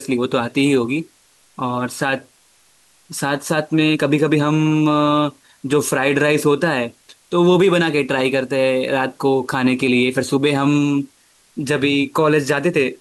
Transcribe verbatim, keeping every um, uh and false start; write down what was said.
इसलिए वो तो आती ही होगी। और साथ साथ साथ में कभी कभी हम अ, जो फ्राइड राइस होता है तो वो भी बना के ट्राई करते हैं रात को खाने के लिए। फिर सुबह हम जब भी कॉलेज जाते थे